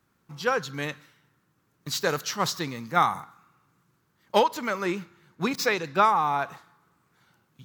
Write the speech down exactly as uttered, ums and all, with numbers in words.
judgment instead of trusting in God. Ultimately, we say to God,